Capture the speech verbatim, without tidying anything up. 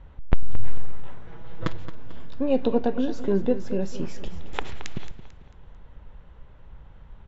нет только таджикский узбекский российский